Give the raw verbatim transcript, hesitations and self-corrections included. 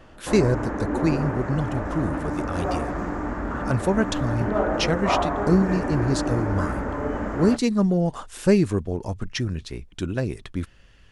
feared that the Queen would not approve of the idea, and for a time cherished it only in his own mind, waiting a more favourable opportunity to lay it before.